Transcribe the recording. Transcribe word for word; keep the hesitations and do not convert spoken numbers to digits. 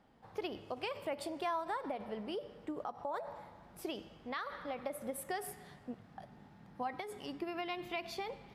three. Okay, fraction क्या होगा? That will be two upon three. Now let us discuss what is equivalent fraction.